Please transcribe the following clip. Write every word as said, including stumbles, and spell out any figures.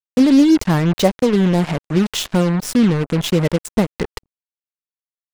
In the meantime, Jacquelina had reached home sooner than she had expected.